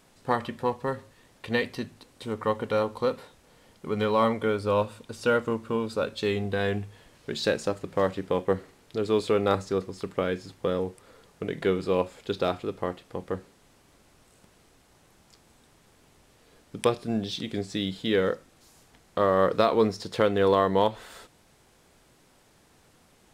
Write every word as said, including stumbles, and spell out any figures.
party popper connected to a crocodile clip. When the alarm goes off, a servo pulls that chain down, which sets off the party popper. There's also a nasty little surprise as well when it goes off just after the party popper. The buttons you can see here are, that one's to turn the alarm off,